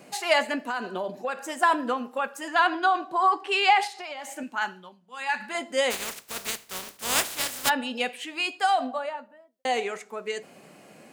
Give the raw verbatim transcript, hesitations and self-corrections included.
Jeszcze jestem panną, chłopcy za mną, chłopcy za mną, póki jeszcze jestem panną, bo jak będę już kobietą, to się z wami nie przywitam, bo jak będę już kobietą.